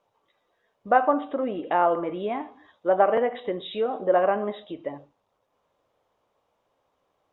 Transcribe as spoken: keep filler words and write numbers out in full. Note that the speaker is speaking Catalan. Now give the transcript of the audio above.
Va construir a Almeria la darrera extensió de la Gran Mesquita.